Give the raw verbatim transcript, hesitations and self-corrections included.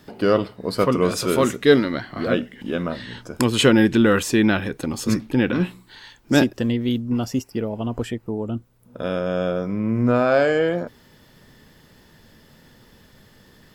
folköl och sätter Fol- oss... Alltså folköl nu med? Jajamän. Och så kör ni lite lörs i närheten och så mm. sitter ni där. Men... Sitter ni vid nazistgravarna på kyrkogården? Uh, nej...